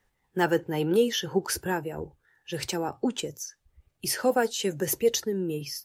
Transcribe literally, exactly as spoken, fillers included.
Nawet najmniejszy huk sprawiał, że chciała uciec i schować się w bezpiecznym miejscu.